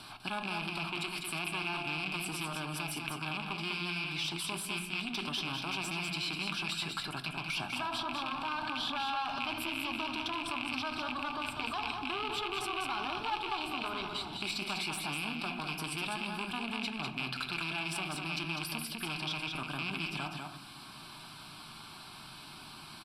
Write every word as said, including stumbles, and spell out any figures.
Rada Wójta Chudziek chce, by Rady decyzję o realizacji programu podjęli na najbliższej sesji. Liczy też na to, że znajdzie się większość, która to poprze. Zawsze było tak, że decyzje dotyczące budżetu obywatelskiego były przegłosowywane. Ja tutaj jestem dobrej myśli. Jeśli tak się stanie, to po decyzji radnych wybrany będzie podmiot, który realizować będzie miał stocki pilotażowy program in vitro.